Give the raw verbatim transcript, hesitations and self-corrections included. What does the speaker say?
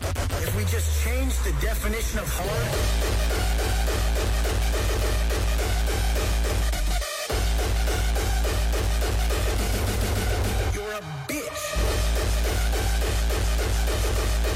If we just change the definition of hard, you're a bitch.